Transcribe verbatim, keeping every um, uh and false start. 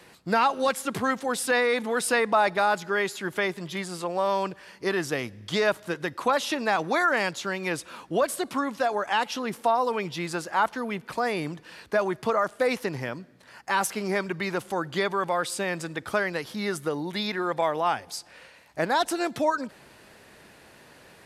Not what's the proof we're saved. We're saved by God's grace through faith in Jesus alone. It is a gift. The, the question that we're answering is, what's the proof that we're actually following Jesus after we've claimed that we've put our faith in him, asking him to be the forgiver of our sins and declaring that he is the leader of our lives? And that's an important